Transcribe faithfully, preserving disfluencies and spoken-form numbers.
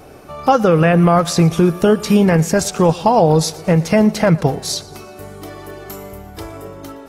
Other landmarks include thirteen ancestral halls and ten temples.